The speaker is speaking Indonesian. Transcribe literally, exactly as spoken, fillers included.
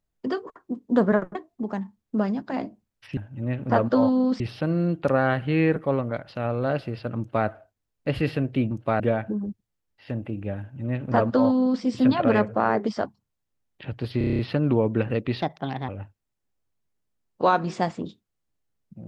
Itu udah berapa? Bukan banyak kayak. Nah, ini udah mau Satu season terakhir kalau nggak salah season empat. Eh season tiga. Season tiga. Ini udah Satu mau season seasonnya terakhir. Berapa episode? Satu season dua belas episode kalau nggak salah. Wah bisa sih.